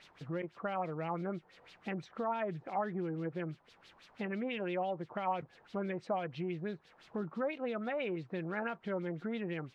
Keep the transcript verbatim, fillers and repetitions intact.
a great crowd around them, and scribes arguing with him. And immediately all the crowd, when they saw Jesus, were greatly amazed and ran up to him and greeted him.